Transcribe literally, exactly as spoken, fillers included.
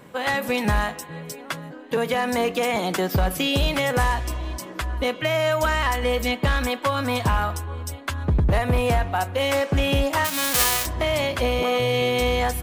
Every night, do Jamaican to sortie in the lot. Me play while I live and come and pull me out. Let me help a baby, please, I'm a hey, hey.